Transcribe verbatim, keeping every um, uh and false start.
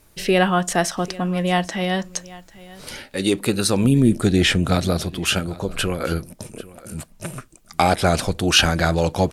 Féle hatszázhatvan milliárd helyett. Egyébként ez a mi működésünk átláthatósága kapcsolat, átláthatóságával kapcsolatban